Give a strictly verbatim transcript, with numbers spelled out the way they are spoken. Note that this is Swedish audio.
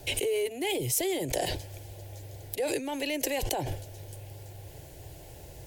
Eh, nej, säger inte. Jag, man vill inte veta.